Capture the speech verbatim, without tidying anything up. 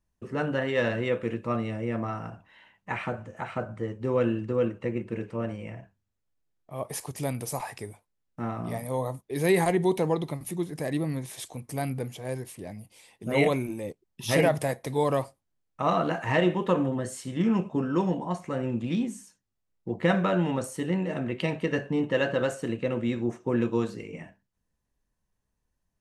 اسكتلندا هي هي بريطانيا، هي مع احد احد دول دول التاج البريطاني يعني. اه اسكتلندا صح كده. اه. يعني هو زي هاري بوتر برضو كان في جزء تقريبا من في اسكتلندا مش عارف يعني، اللي هو هي ال- الشارع هاري بتاع التجارة. اه لا، هاري بوتر ممثلينه كلهم اصلا انجليز، وكان بقى الممثلين الامريكان كده اتنين تلاتة بس اللي كانوا بيجوا في كل جزء يعني.